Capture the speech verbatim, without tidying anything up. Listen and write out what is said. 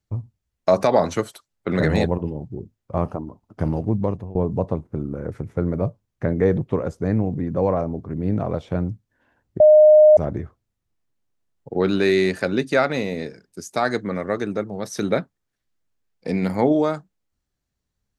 اه طبعا شفته، فيلم كان هو جميل. برضو موجود. اه كان كان موجود برضو، هو البطل في ال- في الفيلم ده. كان جاي دكتور اسنان وبيدور على مجرمين علشان يقبض عليهم. واللي يخليك يعني تستعجب من الراجل ده، الممثل ده، ان هو